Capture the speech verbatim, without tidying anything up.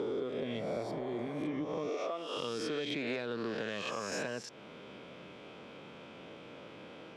szövetségi államról sangat